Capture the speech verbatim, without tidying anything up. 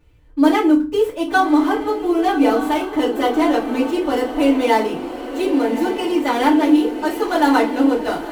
मला नुकतीच एका महत्त्वपूर्ण व्यावसायिक खर्चाच्या रकमेची परतफेड मिळाली, जी मंजूर केली जाणार नाही असं मला वाटलं होतं.